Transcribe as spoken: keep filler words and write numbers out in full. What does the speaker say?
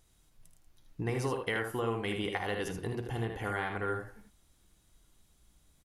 Nasal airflow may be added as an independent parameter.